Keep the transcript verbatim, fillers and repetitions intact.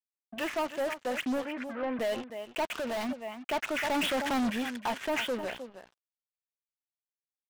deux cent seize place Maurice Blondel, quatre-vingts, quatre cent soixante-dix à Saint-Sauveur.